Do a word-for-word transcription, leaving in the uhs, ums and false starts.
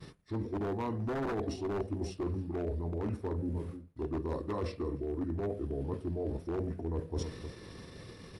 چون خداوند ما را به صراط مستقیم راهنمایی فرمود و به وعده‌اش درباره ما امامت ما وفا می‌کند. پس